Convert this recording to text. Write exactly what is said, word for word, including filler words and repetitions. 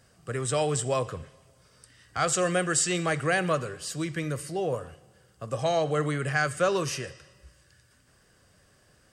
but it was always welcome. I also remember seeing my grandmother sweeping the floor of the hall where we would have fellowship.